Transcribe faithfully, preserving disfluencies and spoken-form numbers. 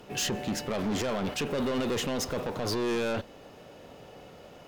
szybkich, sprawnych działań. Przykład Dolnego Śląska pokazuje